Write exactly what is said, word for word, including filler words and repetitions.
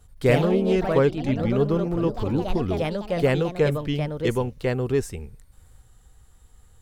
ক্যানোয়িংয়ের কয়েকটি বিনোদনমূলক রূপ হল ক্যানো ক্যাম্পিং এবং ক্যানো রেসিং।